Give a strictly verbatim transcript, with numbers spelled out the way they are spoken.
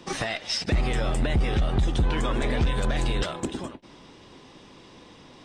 Facts. Back it up, back it up. Two, two, three, gon' make a nigga back it up.